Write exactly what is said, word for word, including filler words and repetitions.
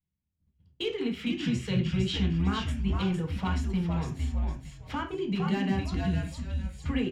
Eid al-Fitr celebration marks the end of fasting month. Family dey gather to eat, pray